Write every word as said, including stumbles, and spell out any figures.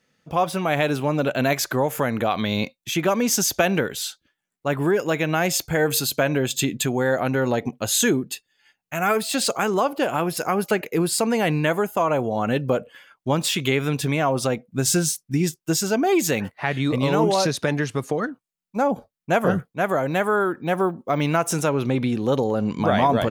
pops in my head is one that an ex-girlfriend got me. She got me suspenders, like real, like a nice pair of suspenders to, to wear under like a suit. And I was just, I loved it. I was, I was like, it was something I never thought I wanted, but once she gave them to me, I was like, this is these, this is amazing. Had you, and you owned know suspenders before? No, never, huh? never. I never, never, I mean, not since I was maybe little and my right, mom right. put